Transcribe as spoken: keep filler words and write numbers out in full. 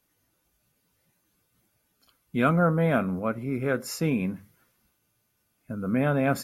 younger man what he had seen, and the man asked